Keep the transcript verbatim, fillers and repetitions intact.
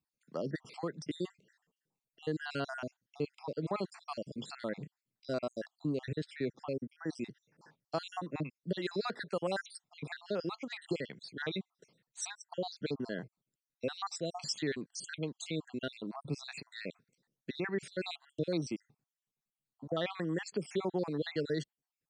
I think fourteen in, uh, in one of twelve, I'm sorry, uh, in the history of playing Jersey. Um, but you look at the last, look at these games, right? Since Paul's been there, they lost last year in seventeen to nine, one possession game. The year before that, Boise. Wyoming missed a field goal in regulation.